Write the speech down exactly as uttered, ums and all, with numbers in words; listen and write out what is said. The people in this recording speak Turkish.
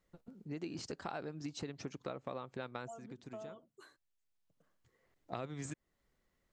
Dedik işte kahvemizi içelim çocuklar falan filan, ben sizi Abi götüreceğim. tamam. Abi bizi